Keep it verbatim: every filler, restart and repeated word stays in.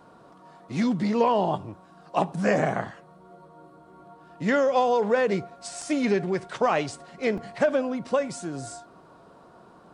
You belong up there. You're already seated with Christ in heavenly places.